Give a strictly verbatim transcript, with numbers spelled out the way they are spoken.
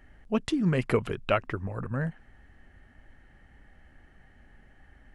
What do you make of it, Doctor Mortimer?